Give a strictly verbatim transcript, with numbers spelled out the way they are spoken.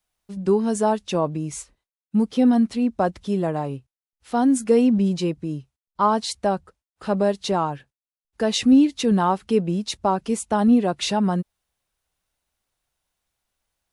दो हज़ार चौबीस मुख्यमंत्री पद की लड़ाई, फंस गई बीजेपी। आज तक खबर चार। कश्मीर चुनाव के बीच पाकिस्तानी रक्षा मंत्री